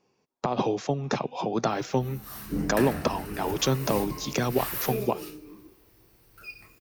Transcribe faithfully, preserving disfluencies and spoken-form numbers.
八號風球好大風，九龍塘牛津道依家橫風橫